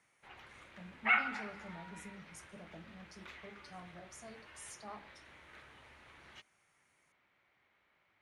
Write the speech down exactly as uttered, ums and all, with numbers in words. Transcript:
An evangelical magazine has put up an anti-Hopetown website. Stopped.